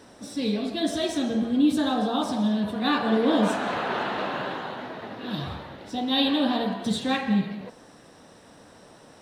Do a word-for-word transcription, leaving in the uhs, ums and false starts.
Let's see, I was going to say something, but then you said I was awesome, and I forgot what it was. So now you know how to distract me.